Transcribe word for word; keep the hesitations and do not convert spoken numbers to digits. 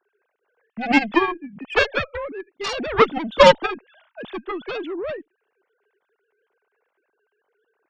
You need to check up on it. Yeah, that was insulting. I said, those guys are right.